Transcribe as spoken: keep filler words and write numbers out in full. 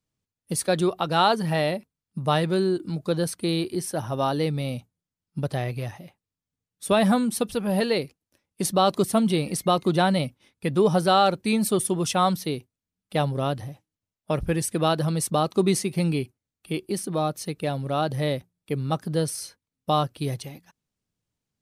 اس کا جو آغاز ہے بائبل مقدس کے اس حوالے میں بتایا گیا ہے۔ سوائے ہم سب سے پہلے اس بات کو سمجھیں، اس بات کو جانیں کہ دو ہزار تین سو صبح و شام سے کیا مراد ہے، اور پھر اس کے بعد ہم اس بات کو بھی سیکھیں گے کہ اس بات سے کیا مراد ہے کہ مقدس پاک کیا جائے گا۔